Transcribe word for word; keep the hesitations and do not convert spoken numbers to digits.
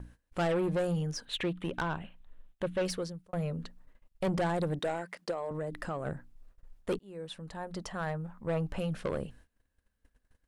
Fiery veins streaked the eye. The face was inflamed and dyed of a dark, dull red color. The ears from time to time rang painfully.